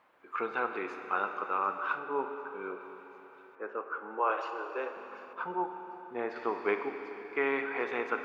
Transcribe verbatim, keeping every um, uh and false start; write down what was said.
그런 사람들이 많았거든. 한국에서 근무하시는데 한국 내에서도 외국계 회사에서